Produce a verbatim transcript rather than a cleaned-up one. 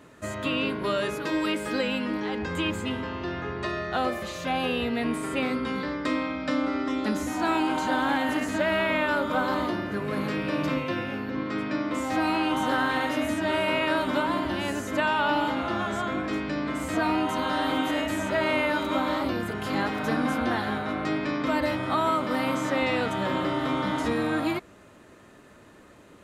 Ski was whistling a ditty of shame and sin, and sometimes it sailed by the wind, sometimes it sailed by the stars, sometimes it sailed by the captain's map, but it always sailed her to his